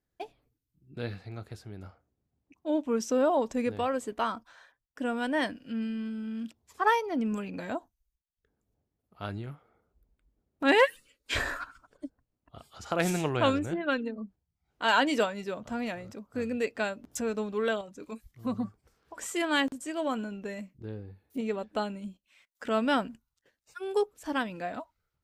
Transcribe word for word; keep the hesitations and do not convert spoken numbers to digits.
네, 생각했습니다. 오, 벌써요? 되게 네, 빠르시다. 그러면은, 음, 살아있는 인물인가요? 아니요. 에? 아, 아, 살아있는 걸로 해야 되나요? 잠시만요. 아, 아니죠, 아니죠. 아, 당연히 아, 아니죠. 그, 아, 근데, 그니까, 제가 너무 놀래가지고. 어, 혹시나 해서 찍어봤는데, 네, 이게 맞다니. 그러면, 한국 사람인가요?